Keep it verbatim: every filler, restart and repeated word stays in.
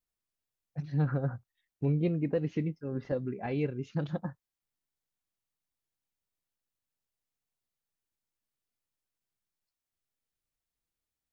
Mungkin kita di sini cuma bisa beli air di sana.